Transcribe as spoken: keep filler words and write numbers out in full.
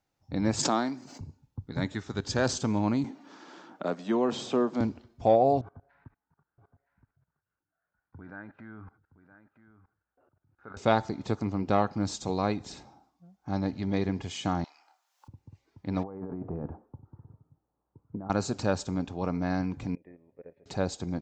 In this time, we thank you for the testimony of your servant Paul. We thank you, we thank you for the fact that you took him from darkness to light and that you made him to shine in the way that he did. Not as a testament to what a man can do, but as a testament